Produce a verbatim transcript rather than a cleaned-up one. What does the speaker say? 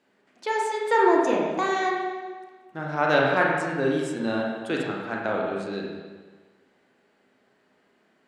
就是这么简单。那它的汉字的意思呢，最常看到的就是